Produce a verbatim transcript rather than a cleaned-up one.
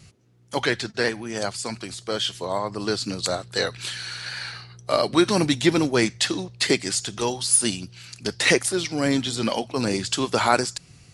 Okay, today we have something special for all the listeners out there. Uh, we're going to be giving away two tickets to go see the Texas Rangers and the Oakland A's, two of the hottest